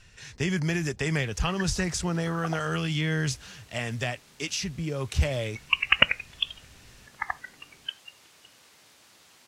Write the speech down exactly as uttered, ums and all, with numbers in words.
They've admitted that they made a ton of mistakes when they were in their early years and that it should be okay